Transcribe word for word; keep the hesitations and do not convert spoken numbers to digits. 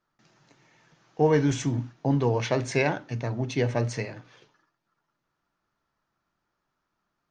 Hobe duzu ondo gosaltzea eta gutxi afaltzea.